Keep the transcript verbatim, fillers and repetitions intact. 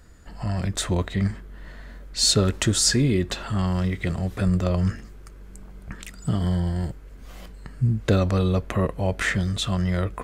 uh, it's working. So to see it, uh, you can open the uh, developer options on your